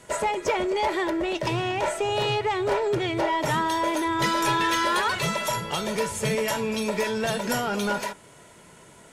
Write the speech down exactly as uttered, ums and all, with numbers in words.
सजन हमें ऐसे रंग लगाना, अंग से अंग लगाना।